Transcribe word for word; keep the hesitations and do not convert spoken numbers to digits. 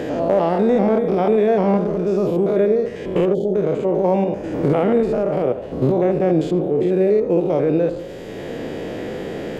हल्ली हमारी प्लानिंग है हम प्रदेश से शुरू करेंगे। छोटे छोटे बच्चों को हम ग्रामीण स्तर पर दो घंटे निःशुल्क कोचिंग देंगे, उनको अवेयरनेस